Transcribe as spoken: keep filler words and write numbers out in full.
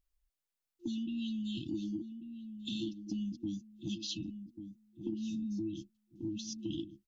Wandering lightning, paved with picture, again light or speed.